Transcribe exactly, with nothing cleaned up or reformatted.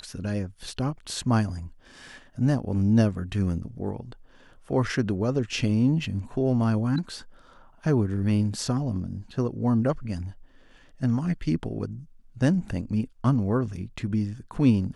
reflects that I have stopped smiling, and that will never do in the world. For should the weather change and cool my wax, I would remain solemn until it warmed up again, and my people would then think me unworthy to be the queen